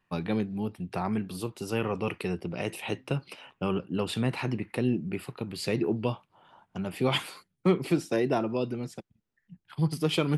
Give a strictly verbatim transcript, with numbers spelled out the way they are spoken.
جامد موت. انت عامل بالظبط زي الرادار كده، تبقى قاعد في حته. لو لو سمعت حد بيتكلم بيفكر بالصعيدي اوبا. انا في واحد في الصعيد على بعد مثلا خمستاشر